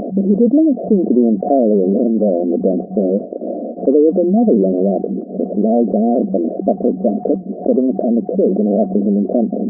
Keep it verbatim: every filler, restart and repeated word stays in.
But he did not seem to be entirely alone there in the dense forest, for there was another young rabbit, with large eyes and a speckled jacket, sitting upon the twig and watching him intently.